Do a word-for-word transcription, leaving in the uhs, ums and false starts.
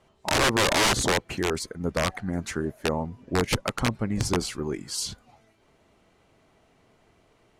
Oliver also appears in the documentary film which accompanies this release.